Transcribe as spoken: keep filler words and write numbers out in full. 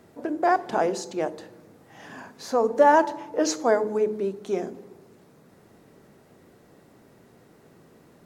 been baptized yet. So that is where we begin.